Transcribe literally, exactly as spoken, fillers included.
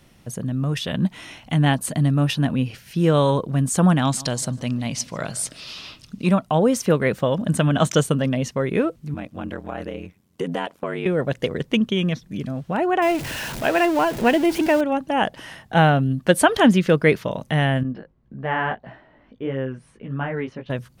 as an emotion, and that's an emotion that we feel when someone else does something nice for us. You don't always feel grateful when someone else does something nice for you. You might wonder why they did that for you or what they were thinking. If you know, why would I, why would I want, why did they think I would want that? Um, but sometimes you feel grateful. And that is, in my research, I've